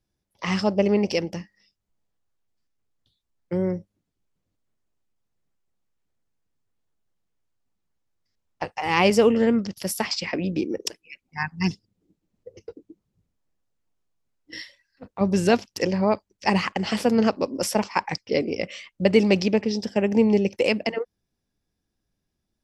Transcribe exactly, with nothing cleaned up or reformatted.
هاخد بالي منك امتى؟ امم. عايزه اقول ان انا ما بتفسحش يا حبيبي. يعني او بالظبط اللي هو انا انا حاسه ان انا هبقى مقصره في حقك يعني. بدل ما اجيبك عشان تخرجني من الاكتئاب انا.